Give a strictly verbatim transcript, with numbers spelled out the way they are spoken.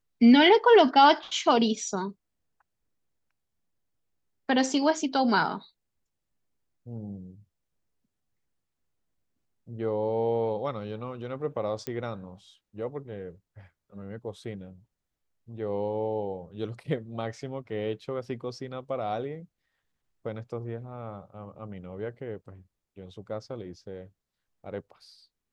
No le he colocado chorizo, pero sí huesito ahumado. Mm, Yo, bueno, yo no, yo no he preparado así granos. Yo porque eh, a mí me cocinan. Yo, yo lo que máximo que he hecho así cocina para alguien fue en estos días a, a, a mi novia que pues yo en su casa le hice arepas.